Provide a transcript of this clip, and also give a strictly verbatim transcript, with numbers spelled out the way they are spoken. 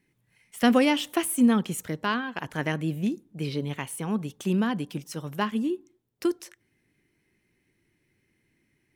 C'est un voyage fascinant qui se prépare à travers des vies, des générations, des climats, des cultures variées, toutes